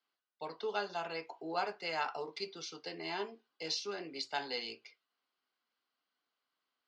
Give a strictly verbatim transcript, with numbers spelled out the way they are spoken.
Portugaldarrek uhartea aurkitu zutenean ez zuen biztanlerik.